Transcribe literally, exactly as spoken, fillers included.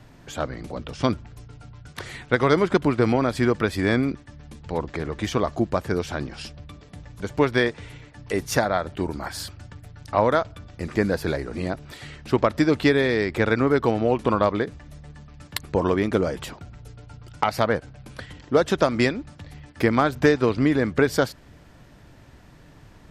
saben cuántos son. Recordemos que Puigdemont ha sido presidente porque lo quiso la C U P hace dos años, después de echar a Artur Mas. Ahora, entiéndase la ironía, su partido quiere que renueve como molt honorable por lo bien que lo ha hecho. A saber, lo ha hecho tan bien que más de dos mil empresas